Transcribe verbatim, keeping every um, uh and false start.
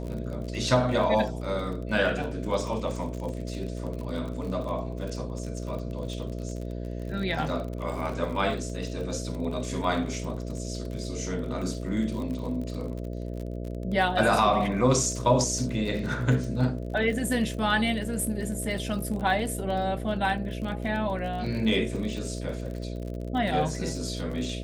Ich habe ja auch, äh, naja, du, du hast auch davon profitiert, von eurem wunderbaren Wetter, was jetzt gerade in Deutschland ist. Oh ja. Da, oh, der Mai ist echt der beste Monat für meinen Geschmack. Das ist wirklich so schön, wenn alles blüht und, und äh, ja, alle haben wirklich Lust, rauszugehen. Ne? Aber jetzt ist es in Spanien, ist es, ist es jetzt schon zu heiß oder von deinem Geschmack her? Oder? Nee, für mich ist es perfekt. Ah ja, jetzt okay. ist es für mich